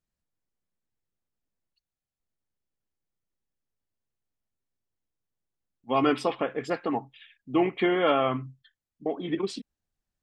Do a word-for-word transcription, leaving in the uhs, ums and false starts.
Voire même sans frais, exactement. Donc, euh, bon, il est aussi